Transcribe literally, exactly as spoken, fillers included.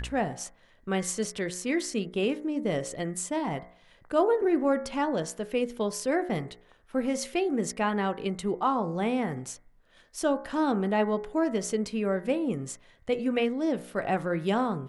Tress, my sister Circe gave me this and said, "Go and reward Talus the faithful servant, for his fame is gone out into all lands. So come, and I will pour this into your veins, that you may live forever young."